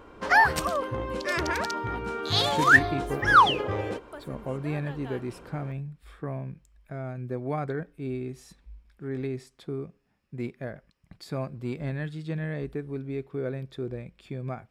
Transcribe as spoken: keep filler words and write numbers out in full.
should be equal to zero. So all the energy that is coming from uh, the water is released to the air. So the energy generated will be equivalent to the Q max.